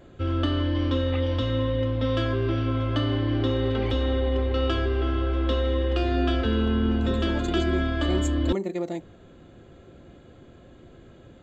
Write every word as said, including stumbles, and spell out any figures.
Comment करके बताएं।